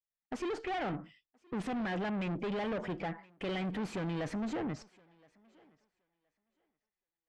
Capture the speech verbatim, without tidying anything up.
Así los crearon. Usan más la mente y la lógica que la intuición y las emociones.